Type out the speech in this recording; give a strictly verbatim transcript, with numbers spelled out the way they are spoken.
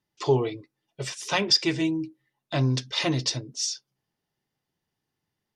outpouring of thanksgiving and penitence.